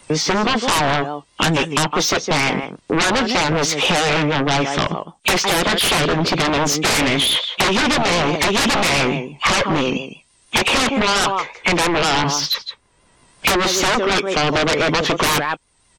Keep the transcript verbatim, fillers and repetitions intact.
The single file on the opposite bank. One of them was carrying a rifle. He started shouting to them in Spanish, "Ayúdame, ayúdame, help me. I can't walk, and I'm lost." He was so grateful they were able to grab